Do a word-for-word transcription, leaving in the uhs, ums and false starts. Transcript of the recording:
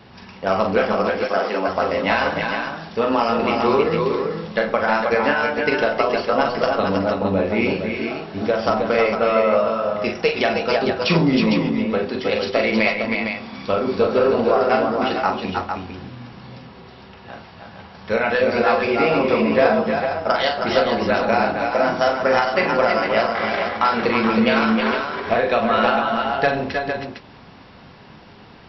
Ya alhamdulillah dapat registrasi nomor pakainya, cuman malam tidur dan pada akhirnya ketika tahu setengah kita bangunkan kembali hingga sampai ke titik yang ketujuh ini, bertujuh eksperimen, baru betul-betul mengeluarkan mesin api. Dengan adanya mesin api ini mudah-mudahan rakyat bisa menggunakan, karena saya prihatin kepada rakyat, antri minyak, harga mahal dan